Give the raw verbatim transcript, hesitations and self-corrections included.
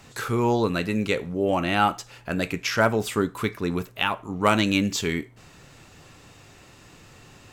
cool and they didn't get worn out, and they could travel through quickly without running into